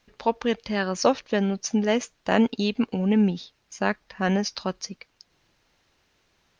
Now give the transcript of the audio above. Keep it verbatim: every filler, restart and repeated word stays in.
proprietäre Software nutzen lässt, dann eben ohne mich, sagt Hannes trotzig.